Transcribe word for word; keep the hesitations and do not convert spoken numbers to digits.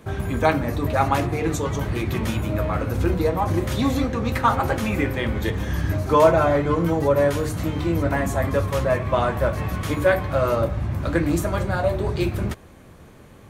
In fact, मैं तो क्या, my parents also hated me being a part of the film. They are not refusing to be, खाना तक नहीं देते हैं मुझे. God, I don't know what I was thinking when I signed up for that part. In fact, uh, अगर नहीं समझ में आ रहा है तो एक फिल्म